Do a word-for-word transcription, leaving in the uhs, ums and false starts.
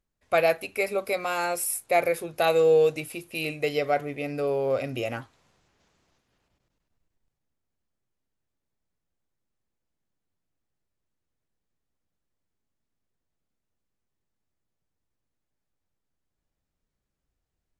Para ti, ¿qué es lo que más te ha resultado difícil de llevar viviendo en Viena?